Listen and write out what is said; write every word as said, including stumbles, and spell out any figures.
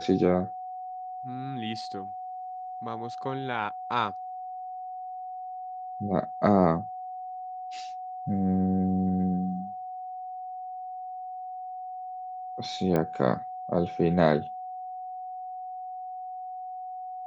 Sí, ya. Mm, listo. Vamos con la A. La A. Mm, sí, acá, al final.